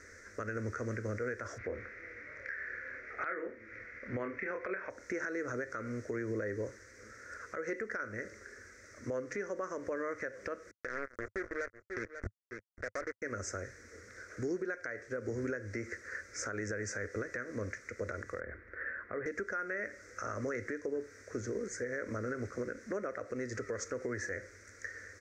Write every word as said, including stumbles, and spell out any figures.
মাননীয় মুখ্যমন্ত্ৰী মহোদয়ৰ এটা সপোন আৰু মন্ত্ৰীসকলে শক্তিশালীভাৱে কাম কৰিব লাগিব আৰু হেতু কাৰণে মন্ত্ৰী সভা সম্পন্নৰ ক্ষেত্ৰত এটা দিশে নাচায় বহুবিলাক ক্ৰাইটেৰিয়া বহুবিলাক দিশ চালি জাৰি চাই পেলাই তেওঁ মন্ত্ৰীত্ব প্ৰদান কৰে আৰু হেতু কাৰণে মই এটোৱে ক'ব খোজো যে মাননীয় মুখ্যমন্ত্ৰী নো ডাউট আপুনি যেটো প্ৰশ্ন কৰিছে